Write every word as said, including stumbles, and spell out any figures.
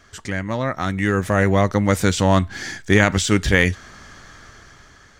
Glenn Miller, and you're very welcome with us on the episode today.